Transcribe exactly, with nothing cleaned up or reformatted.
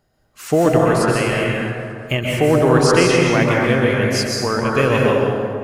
Four-door sedan and four-door station wagon variants were available.